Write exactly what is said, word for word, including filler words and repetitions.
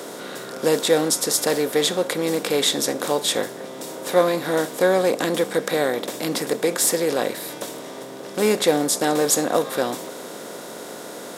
led Jones to study visual communications and culture, throwing her thoroughly underprepared into the big city life. Leah Jones now lives in Oakville,